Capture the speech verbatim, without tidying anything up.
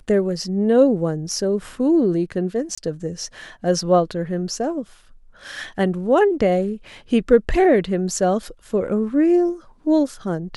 There was no one so fully convinced of this as Walter himself, and one day he prepared himself for a real wolf hunt.